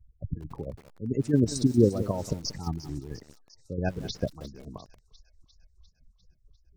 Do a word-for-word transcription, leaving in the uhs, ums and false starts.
pretty quick. And if you're in the studio like All Things Comedy, so I have to step my game up.